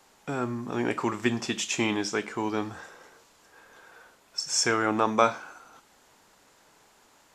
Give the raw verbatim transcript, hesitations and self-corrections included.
Um, I think they're called vintage tuners, they call them. That's the serial number.